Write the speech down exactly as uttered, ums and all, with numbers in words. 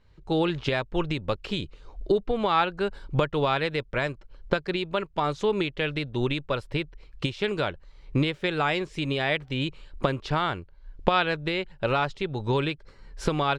कोल जयपुर दी बक्खी उप-मार्ग बटोआरै दे परैंत्त तकरीबन पंज सौ मीटर दी दूरी पर स्थित किशनगढ़ नेफेलाइन सीनाइट दी पन्छान भारत दे राश्ट्री भूगोलिक स्मारक